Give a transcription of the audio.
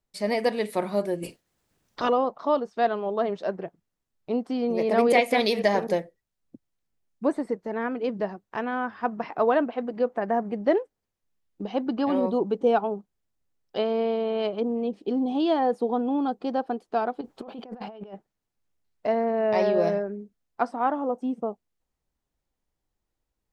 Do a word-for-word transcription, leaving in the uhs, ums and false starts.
مش هنقدر للفرهدة دي. خلاص خالص فعلا والله مش قادره. انتي لا، طب انت ناويه عايز تعملي ايه في تعملي دهب إيه؟ طيب؟ بصي يا ستي، انا هعمل ايه في دهب؟ انا حابه اولا بحب الجو بتاع دهب جدا. بحب الجو اه. الهدوء بتاعه. آه ان ان هي صغنونه كده، فانت تعرفي تروحي كذا حاجه. ايوه. آه اسعارها لطيفه.